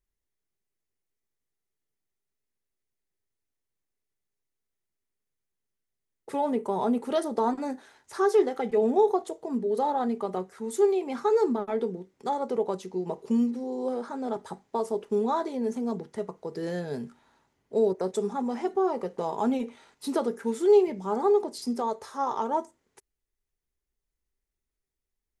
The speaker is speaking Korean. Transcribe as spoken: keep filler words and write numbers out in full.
그러니까. 아니, 그래서 나는 사실 내가 영어가 조금 모자라니까 나 교수님이 하는 말도 못 알아들어가지고 막 공부하느라 바빠서 동아리는 생각 못 해봤거든. 어, 나 좀 한번 해봐야겠다. 아니, 진짜 나 교수님이 말하는 거 진짜 다 알아,